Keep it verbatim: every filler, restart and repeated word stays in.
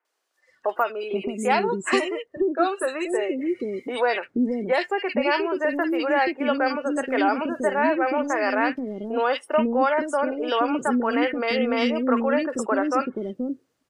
o familiarizados, ¿cómo se dice? Y bueno, ya después que tengamos esta figura de aquí, lo que vamos a hacer, que lo vamos a cerrar, vamos a agarrar nuestro corazón y lo vamos a poner medio y medio. Procuren que su corazón